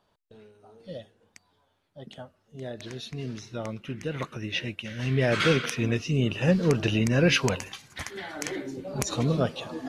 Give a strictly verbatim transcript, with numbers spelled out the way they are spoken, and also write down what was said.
Akka yeɛǧeb-asen i yimezdaɣ n tuddar leqdic-agi, imi iɛedda deg tegnatin yelhan ur d-llin ara ccwal. Ad txedmeḍ akka.